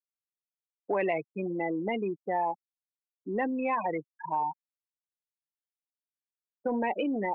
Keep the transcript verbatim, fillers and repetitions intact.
ولكن الملك لم يعرفها. ثم إن